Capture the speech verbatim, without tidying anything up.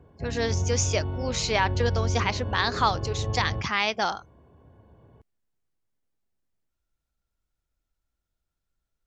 就是就写故事呀，这个东西还是蛮好，就是展开的。